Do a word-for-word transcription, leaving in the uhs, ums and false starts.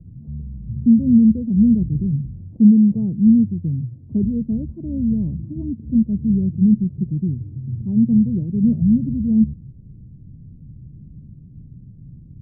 중동 문제 전문가들은 고문과 인위구금, 거리에서의 살해에 이어 사형집행까지 이어지는 조치들이 반정부 여론을 억누르기 위한